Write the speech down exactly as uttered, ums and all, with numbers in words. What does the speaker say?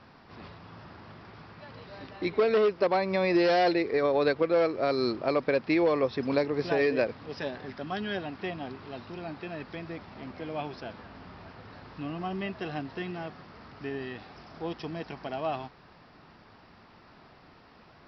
¿Y cuál es el tamaño ideal eh, o de acuerdo al, al, al operativo o los simulacros que claro, se deben dar? O sea, el tamaño de la antena, la altura de la antena depende en qué lo vas a usar. Normalmente las antenas de ocho metros para abajo